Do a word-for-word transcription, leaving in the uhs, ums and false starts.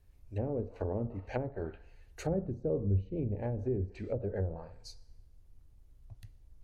Now as Ferranti Packard tried to sell the machine as is to other airlines.